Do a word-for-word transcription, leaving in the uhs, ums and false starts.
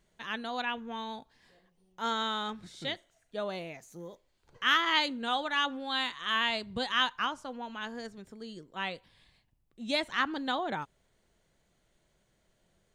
I know what I want. Um, shut your ass up. I know what I want. I but I also want my husband to lead. Like, yes, I'm a know-it-all.